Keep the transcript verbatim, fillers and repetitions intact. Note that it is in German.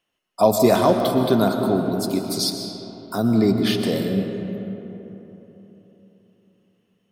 Auf der Hauptroute nach Koblenz gibt es Anlegestellen